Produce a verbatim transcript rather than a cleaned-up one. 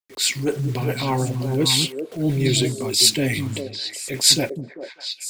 Written by Aaron Lewis, all music by Staind, except